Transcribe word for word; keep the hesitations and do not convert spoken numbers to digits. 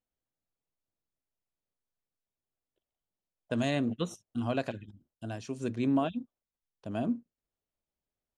تمام، بص انا هقول لك على حاجه. انا هشوف ذا جرين مايل. تمام.